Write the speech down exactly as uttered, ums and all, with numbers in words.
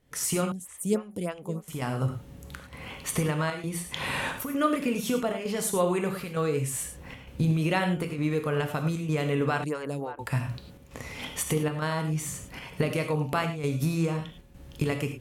siempre han confiado. Stella Maris fue el nombre que eligió para ella su abuelo genovés, inmigrante que vive con la familia en el barrio de La Boca. Stella Maris, la que acompaña y guía y la que